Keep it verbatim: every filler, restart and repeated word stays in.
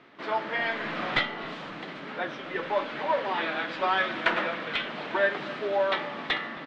Cell pan, that should be above your line next time. Ready for